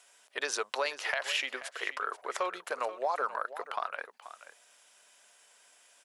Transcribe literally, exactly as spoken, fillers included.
It is a blank half sheet of paper without even a watermark upon it.